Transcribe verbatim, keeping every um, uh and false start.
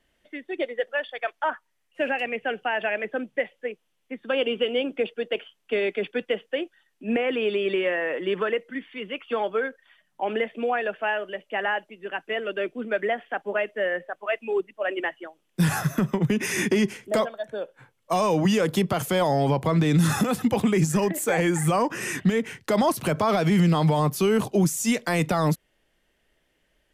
C'est sûr qu'il y a des épreuves, je fais comme « Ah, ça, j'aurais aimé ça le faire, j'aurais aimé ça me tester. » Souvent, il y a des énigmes que je peux, que, que je peux tester, mais les, les, les, euh, les volets plus physiques, si on veut, on me laisse moins là, faire de l'escalade puis du rappel. Là, d'un coup, je me blesse, ça pourrait être, euh, ça pourrait être maudit pour l'animation. Oui. Et mais quand... j'aimerais ça. Ah oh, oui, OK, parfait. On va prendre des notes pour les autres saisons. Mais comment on se prépare à vivre une aventure aussi intense?